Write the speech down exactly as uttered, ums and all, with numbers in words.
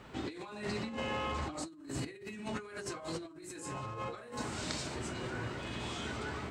A one A G D, autosomal recessive. Hereditary mode provides autosomal recessive. Got it?